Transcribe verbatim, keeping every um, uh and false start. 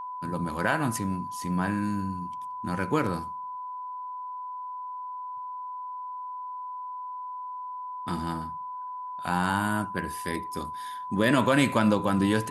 lo mejoraron, si, si mal no recuerdo. Ajá. Ah, perfecto. Bueno, Connie, cuando, cuando yo esté